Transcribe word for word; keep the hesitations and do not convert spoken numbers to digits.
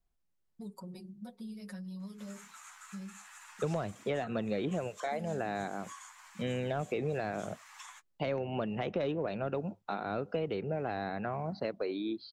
Một của mình mất đi lại càng nhiều hơn đâu. Đấy. Đúng rồi, với lại mình nghĩ thêm một cái nữa là um, nó kiểu như là theo mình thấy cái ý của bạn nó đúng ở cái điểm đó là nó sẽ bị